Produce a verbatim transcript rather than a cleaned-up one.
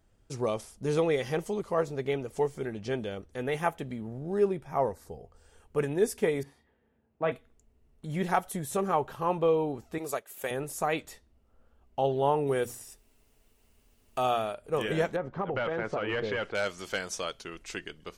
is rough. There's only a handful of cards in the game that forfeit an agenda, and they have to be really powerful. But in this case, like, you'd have to somehow combo things like Fan Sight along with... Uh, no, yeah. you have to have a combo Fan Sight. You actually have to have the Fan Sight to trigger it